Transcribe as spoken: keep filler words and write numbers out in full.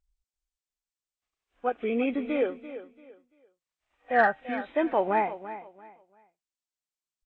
What do you need to do? There are a few simple ways.